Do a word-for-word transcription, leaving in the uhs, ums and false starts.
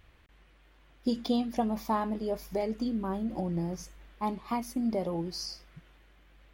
He came from a family of wealthy mine owners and hacendados.